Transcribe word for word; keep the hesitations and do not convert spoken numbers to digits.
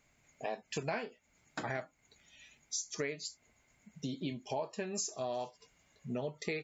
And tonight, I have stressed the importance of note-taking